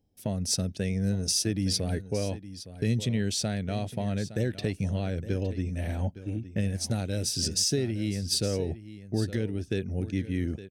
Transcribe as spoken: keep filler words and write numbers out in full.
on something, and then the city's like, well, the engineers signed off on it, they're taking liability now, and it's not us as a city, and so we're good with it, and we'll give you